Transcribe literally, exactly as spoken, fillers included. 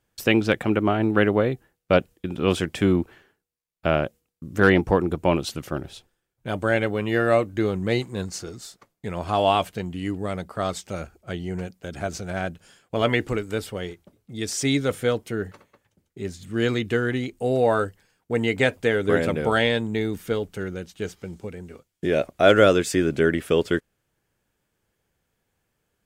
things that come to mind right away, but those are two uh, very important components of the furnace. Now, Brandon, when you're out doing maintenances, you know, how often do you run across a, a unit that hasn't had, well, let me put it this way. You see the filter is really dirty, or when you get there, there's brand a new. brand new filter that's just been put into it. Yeah, I'd rather see the dirty filter.